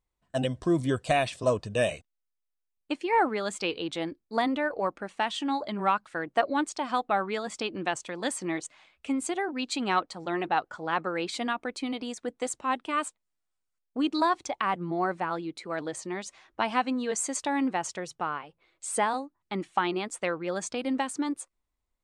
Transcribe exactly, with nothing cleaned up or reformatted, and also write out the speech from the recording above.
and improve your cash flow today. If you're a real estate agent, lender, or professional in Rockford that wants to help our real estate investor listeners, consider reaching out to learn about collaboration opportunities with this podcast. We'd love to add more value to our listeners by having you assist our investors buy, sell, and finance their real estate investments.